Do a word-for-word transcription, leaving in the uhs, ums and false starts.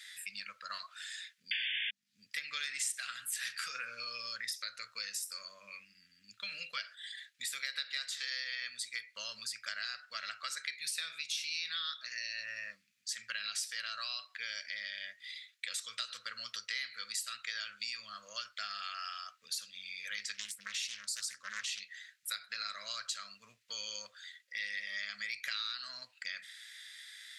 definirlo, però mh, tengo le distanze, ecco, rispetto a questo. Comunque, visto che a te piace musica hip hop, musica rap, guarda, la cosa che più si avvicina è sempre nella sfera rock, è, che ho ascoltato per molto tempo e ho visto anche dal vivo una volta, sono i Rage Against the Machine, non so se conosci Zac de la Rocha, un gruppo eh, americano che